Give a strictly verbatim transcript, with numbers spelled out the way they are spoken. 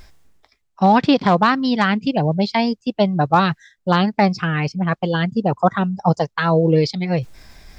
อ๋อที่แถวบ้านมีร้านที่แบบว่าไม่ใช่ที่เป็นแบบว่าร้านแฟรนไชส์ใช่ไหมคะเป็นร้านที่แบบเขาทำออกจากเตาเลยใช่ไหมเอ่ย